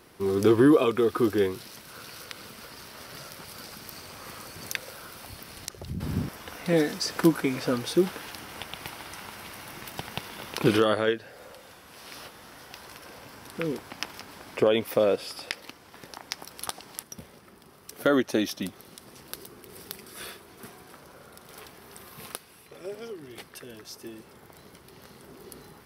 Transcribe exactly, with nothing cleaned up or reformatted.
The real outdoor cooking. Here it's cooking some soup. The dry hide. Oh. Drying fast. Very tasty. Very tasty.